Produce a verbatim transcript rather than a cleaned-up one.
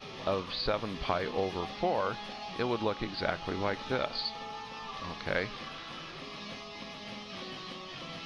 of seven pi over four, it would look exactly like this. Okay?